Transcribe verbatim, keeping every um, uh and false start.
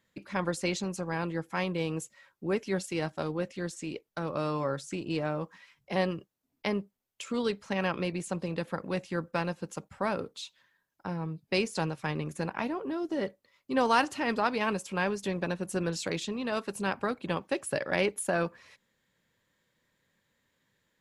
conversations around your findings with your C F O, with your C O O or C E O, and and truly plan out maybe something different with your benefits approach um, based on the findings. And I don't know that, you know, a lot of times, I'll be honest, when I was doing benefits administration, you know, if it's not broke, you don't fix it, right? So